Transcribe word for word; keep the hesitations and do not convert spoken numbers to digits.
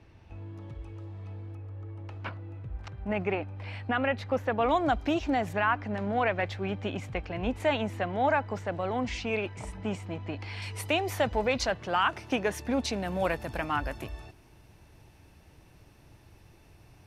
Ne gre. Namreč, ko se balon napihne, zrak ne more več uiti iz steklenice in se mora, ko se balon širi, stisniti. S tem se poveča tlak, ki ga s pljuči ne morete premagati.